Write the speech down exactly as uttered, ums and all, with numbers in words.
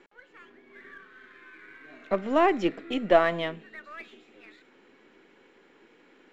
владик и даня